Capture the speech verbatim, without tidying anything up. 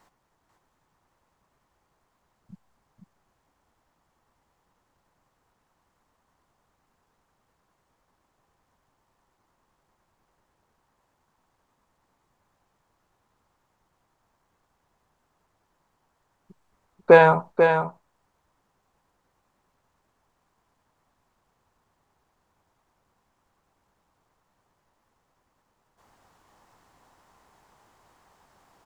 Ok không? Ok không?